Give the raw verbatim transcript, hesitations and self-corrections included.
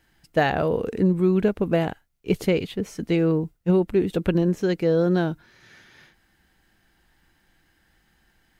Der er jo en router på hver etage, så det er jo håbløst. Og på den anden side af gaden, og